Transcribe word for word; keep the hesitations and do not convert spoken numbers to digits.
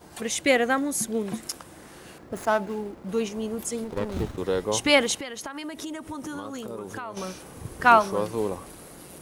Para espera, dá-me um segundo. Passado dois minutos ainda comigo. Espera, espera, está mesmo aqui na ponta da língua. Calma, calma.